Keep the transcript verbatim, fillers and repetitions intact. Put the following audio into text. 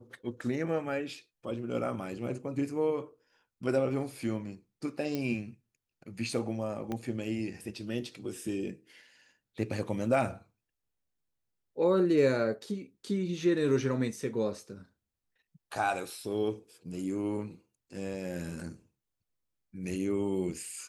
o clima, mas pode melhorar mais. Mas enquanto isso, vou, vou dar pra ver um filme. Tu tem visto alguma, algum filme aí recentemente que você tem pra recomendar? Olha, que, que gênero geralmente você gosta? Cara, eu sou meio, é, meio